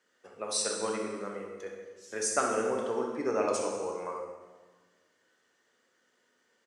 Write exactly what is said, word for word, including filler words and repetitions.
La osservò ripetutamente, restandone molto colpito dalla sua forma.